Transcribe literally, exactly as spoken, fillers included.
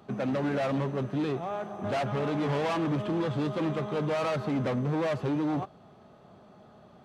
तांडवली आरंभ करते जहाँफल कि भगवान विष्णु सुदर्शन चक्र द्वारा से दग्ध हुआ शरीर को